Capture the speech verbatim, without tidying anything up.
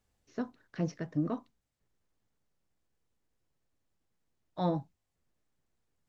있어? 간식 같은 거? 어,